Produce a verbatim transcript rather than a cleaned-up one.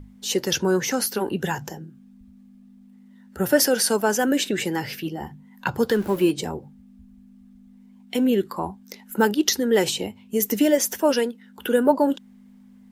się też moją siostrą i bratem. Profesor Sowa zamyślił się na chwilę, a potem powiedział: Emilko, w magicznym lesie jest wiele stworzeń, które mogą